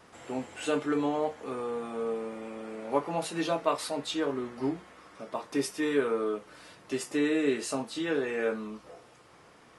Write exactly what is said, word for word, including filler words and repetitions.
Donc tout simplement, euh, on va commencer déjà par sentir le goût, enfin, par tester, euh, tester et sentir et, euh,